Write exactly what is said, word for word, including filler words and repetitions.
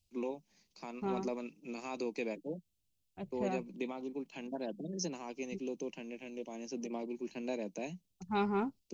लो, खान हाँ। मतलब नहा धो के बैठो। तो अच्छा। जब दिमाग बिल्कुल ठंडा रहता है ना, जैसे नहा के निकलो तो ठंडे ठंडे पानी से दिमाग बिल्कुल ठंडा रहता है। हाँ हाँ।